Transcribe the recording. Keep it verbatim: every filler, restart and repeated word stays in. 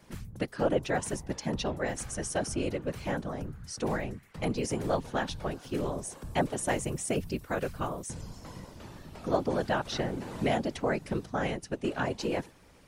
The code addresses potential risks associated with handling, storing, and using low flashpoint fuels, emphasizing safety protocols. Global adoption, mandatory compliance with the I G F